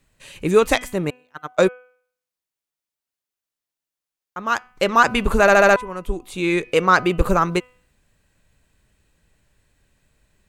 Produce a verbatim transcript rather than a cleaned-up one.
If you're texting me and I'm open, I might, it might be because I don't want to talk to you. It might be because I'm busy.